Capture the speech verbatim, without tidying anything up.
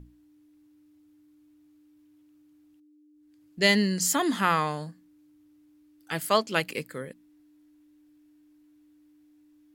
Then somehow I felt like Icarus.